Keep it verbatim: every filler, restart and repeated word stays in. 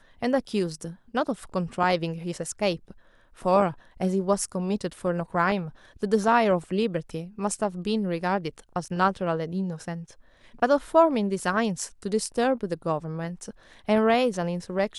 and accused not of contriving his escape, for, as he was committed for no crime, the desire of liberty must have been regarded as natural and innocent, but of forming designs to disturb the government and raise an insurrection